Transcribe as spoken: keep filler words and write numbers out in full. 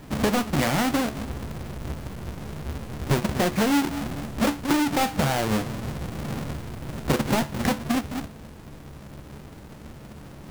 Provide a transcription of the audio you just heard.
cái bát nhã đó thì ta thấy bất cứ bát nào Phật Pháp khắp nhất